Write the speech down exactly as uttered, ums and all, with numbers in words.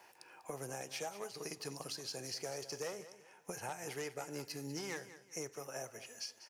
Overnight showers lead to mostly sunny skies today, with highs rebounding to near April averages.